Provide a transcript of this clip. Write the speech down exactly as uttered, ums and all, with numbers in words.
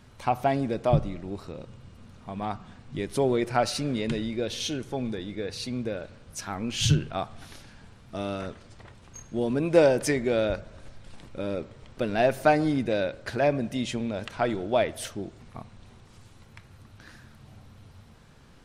他翻译的到底如何，好吗？也作为他新年的一个侍奉的一个新的尝试啊。呃，我们的这个呃本来翻译的 Clement 弟兄呢，他有外出啊。